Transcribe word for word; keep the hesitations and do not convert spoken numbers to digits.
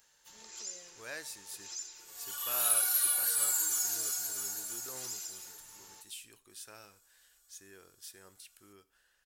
Ok. Ouais, c'est c'est c'est pas c'est pas simple parce que nous on a toujours le nez dedans, donc on a toujours été sûr que ça c'est euh, c'est un petit peu